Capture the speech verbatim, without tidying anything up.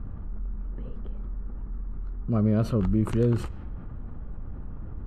Bacon. Well, I mean, that's what beef is.